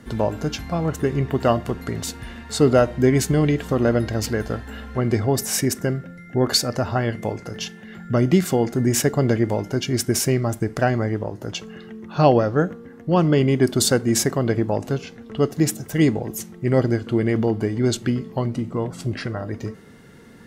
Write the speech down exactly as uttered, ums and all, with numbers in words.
The voltage powers the input-output pins, so that there is no need for level translator when the host system works at a higher voltage. By default, the secondary voltage is the same as the primary voltage. However, one may need to set the secondary voltage to at least three volts in order to enable the U S B on-the-go functionality.